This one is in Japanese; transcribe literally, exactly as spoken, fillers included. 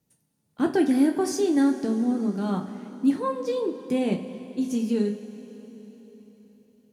あとややこしいなって思うのが、日本人って一時